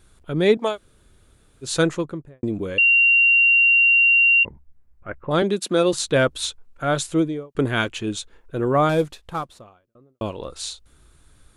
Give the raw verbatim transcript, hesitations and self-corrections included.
I made my the central companionway. I climbed its metal steps, passed through the open hatches, and arrived topside on the Nautilus.